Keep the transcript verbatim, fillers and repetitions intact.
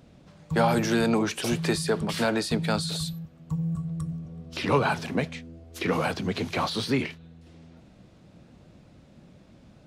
Yağ hücrelerine uyuşturucu testi yapmak neredeyse imkansız. Kilo verdirmek, kilo verdirmek imkansız değil.